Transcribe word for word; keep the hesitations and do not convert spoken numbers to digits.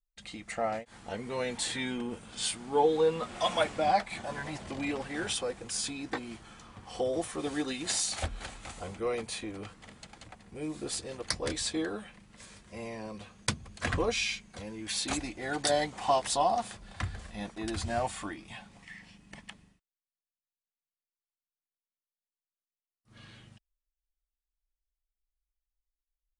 Keep trying. I'm going to roll in on my back underneath the wheel here so I can see the hole for the release. I'm going to move this into place here and push, and you see the airbag pops off, and it is now free.